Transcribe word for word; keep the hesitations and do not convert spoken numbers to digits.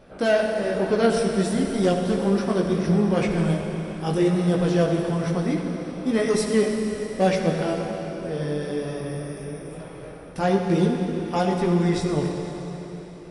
Da e, o kadar sürpriz değil ki yaptığı konuşma da bir Cumhurbaşkanı adayının yapacağı bir konuşma değil. Yine eski Başbakan e, Tayyip Bey'in aleti ruhiyesini oldu.